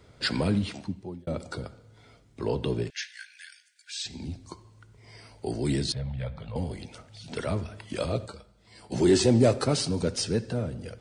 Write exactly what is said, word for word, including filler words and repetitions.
Malých pupoľáka, plodové čierne ako syniko. Ovo je zemlja gnojna, zdrava, jaka. Ovo je zemlja kasnoga cvetanja.